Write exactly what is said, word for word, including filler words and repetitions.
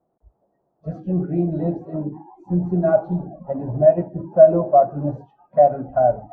Justin Green lives in Cincinnati and is married to fellow cartoonist Carol Tyrrell.